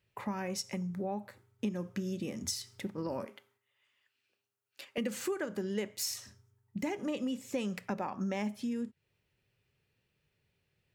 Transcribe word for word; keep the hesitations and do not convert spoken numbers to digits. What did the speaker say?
Christ and walk in obedience to the Lord. And the fruit of the lips, that made me think about Matthew